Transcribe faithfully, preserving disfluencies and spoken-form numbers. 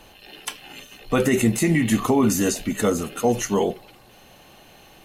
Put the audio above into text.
But they continue to coexist because of cultural